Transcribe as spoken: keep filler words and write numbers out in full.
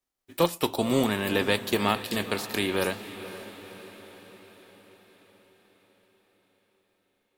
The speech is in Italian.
Piuttosto comune nelle vecchie macchine per scrivere.